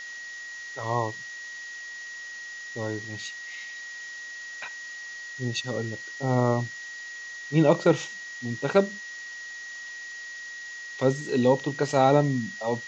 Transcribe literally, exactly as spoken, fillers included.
اه طيب ماشي. ماشي هقول لك آه مين اكتر ف- منتخب فاز اللي هو بطولة كأس العالم او